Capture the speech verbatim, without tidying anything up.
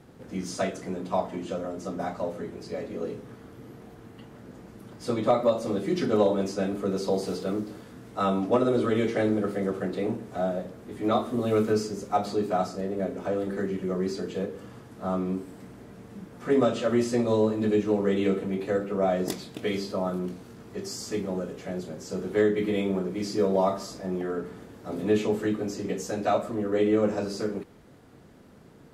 These sites can then talk to each other on some backhaul frequency, ideally. So we talk about some of the future developments then for this whole system. Um, one of them is radio transmitter fingerprinting. Uh, if you're not familiar with this, it's absolutely fascinating. I'd highly encourage you to go research it. Um, pretty much every single individual radio can be characterized based on its signal that it transmits. So at the very beginning, when the V C O locks and your um, initial frequency gets sent out from your radio, it has a certain